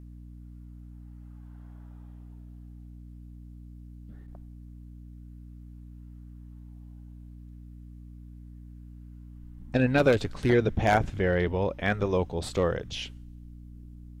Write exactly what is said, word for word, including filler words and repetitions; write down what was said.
and another to clear the path variable and the local storage.